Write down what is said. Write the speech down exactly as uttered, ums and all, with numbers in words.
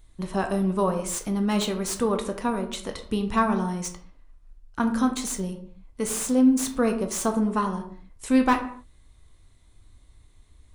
of her own voice in a measure restored the courage that had been paralysed. Unconsciously, this slim sprig of southern valour threw back